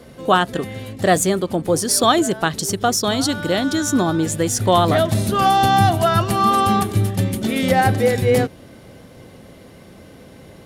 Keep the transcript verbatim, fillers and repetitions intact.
quatro, trazendo composições e participações de grandes nomes da escola. Eu sou o amor e a beleza.